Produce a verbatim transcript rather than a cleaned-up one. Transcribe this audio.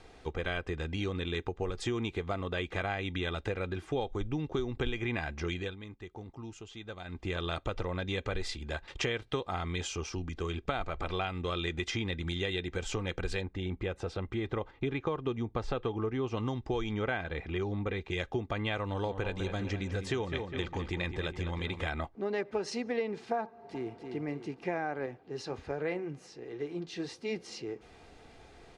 operate da Dio nelle popolazioni che vanno dai Caraibi alla Terra del Fuoco, e dunque un pellegrinaggio idealmente conclusosi davanti alla patrona di Aparecida. Certo, ha ammesso subito il Papa, parlando alle decine di migliaia di persone presenti in piazza San Pietro, il ricordo di un passato glorioso non può ignorare le ombre che accompagnarono l'opera di evangelizzazione del continente latinoamericano. Non è possibile infatti dimenticare le sofferenze e le ingiustizie